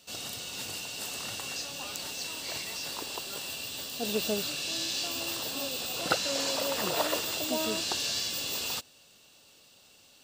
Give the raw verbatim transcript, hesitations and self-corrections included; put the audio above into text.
Hadi bakalım.